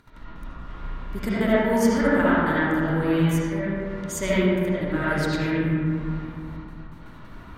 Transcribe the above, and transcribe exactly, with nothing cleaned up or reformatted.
Because I'd always heard about them, the boy answered, saying nothing about his dream.